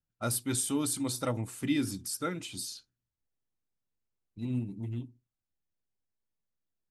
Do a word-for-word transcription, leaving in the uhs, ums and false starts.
As pessoas se mostravam frias e distantes? Hum, uhum.